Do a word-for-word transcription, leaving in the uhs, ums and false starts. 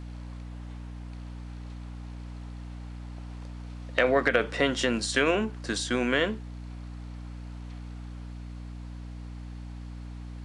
And we're gonna pinch and zoom to zoom in.